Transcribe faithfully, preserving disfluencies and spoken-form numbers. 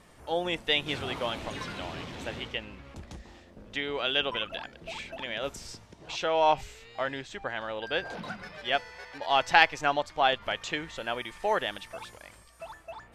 only thing he's really going from is annoying, is that he can do a little bit of damage. Anyway, let's show off our new Super Hammer a little bit. Yep. Uh, attack is now multiplied by two, so now we do four damage per swing.